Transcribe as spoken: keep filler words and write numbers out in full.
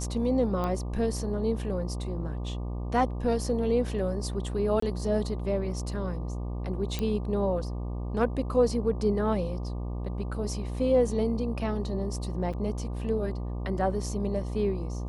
efforts to minimize personal influence too much. That personal influence which we all exert at various times, and which he ignores, not because he would deny it, but because he fears lending countenance to the magnetic fluid and other similar theories.